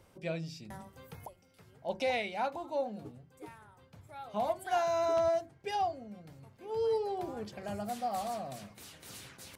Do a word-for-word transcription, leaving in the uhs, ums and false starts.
변신. 오케이, 야구공 홈런 뿅. 오, 잘 날아간다.